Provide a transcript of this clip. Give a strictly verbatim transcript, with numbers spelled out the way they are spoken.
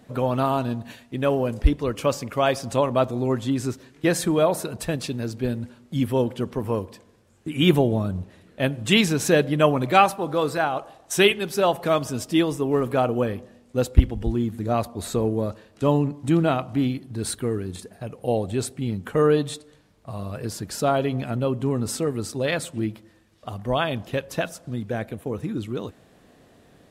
going on. And, you know, when people are trusting Christ and talking about the Lord Jesus, guess who else's attention has been evoked or provoked? The evil one. And Jesus said, you know, when the gospel goes out, Satan himself comes and steals the word of God away, lest people believe the gospel. So uh, don't, do not be discouraged at all. Just be encouraged. Uh, it's exciting. I know during the service last week, uh, Brian kept texting me back and forth. He was really